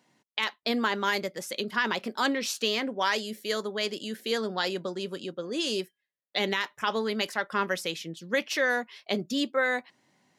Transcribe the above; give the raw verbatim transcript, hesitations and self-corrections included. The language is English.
at, in my mind at the same time. I can understand why you feel the way that you feel and why you believe what you believe. And that probably makes our conversations richer and deeper.